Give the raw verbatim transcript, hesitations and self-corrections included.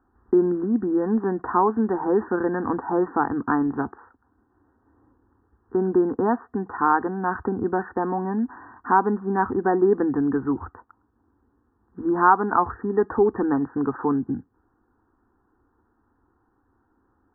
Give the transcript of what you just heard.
In Libyen sind tausende Helferinnen und Helfer im Einsatz. In den ersten Tagen nach den Überschwemmungen haben sie nach Überlebenden gesucht. Sie haben auch viele tote Menschen gefunden.